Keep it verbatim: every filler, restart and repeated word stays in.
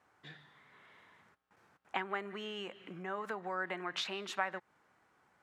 And when we know the word and we're changed by the